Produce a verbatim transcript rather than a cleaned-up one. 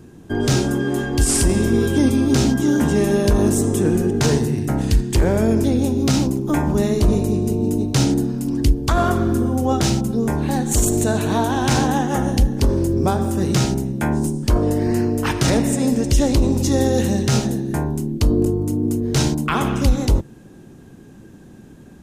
Seeing you yesterday, turning away. I'm the one who has to hide my face. I can't seem to change it.